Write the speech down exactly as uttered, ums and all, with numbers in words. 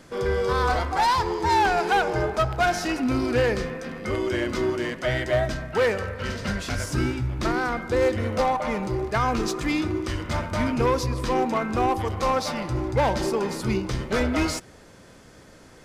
But she's moody, moody, moody, baby. Well, you should see my baby walking down the street. You know she's from a Norfolk, thought she walks so sweet. When you